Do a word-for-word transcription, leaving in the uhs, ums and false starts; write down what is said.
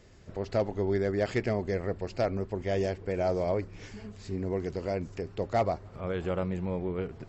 He apostado porque voy de viaje y tengo que repostar, no es porque haya esperado a hoy, sino porque toca, te, tocaba. A ver, yo ahora mismo